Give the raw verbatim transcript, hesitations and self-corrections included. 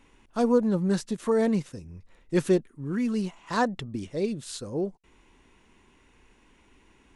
I wouldn't have missed it for anything, if it really had to behave so.